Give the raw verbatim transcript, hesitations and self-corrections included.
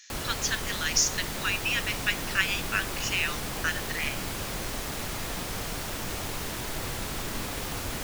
Pontarddulais yn poeni am effaith cau ei banc lleol ar y dre.